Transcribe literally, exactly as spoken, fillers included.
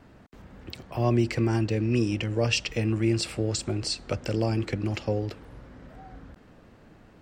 Army Commander Meade rushed in reinforcements, but the line could not hold.